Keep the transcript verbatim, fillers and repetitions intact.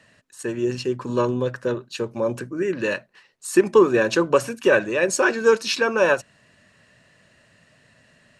seviye şey kullanmak da çok mantıklı değil de simple yani çok basit geldi. Yani sadece dört işlemle hayat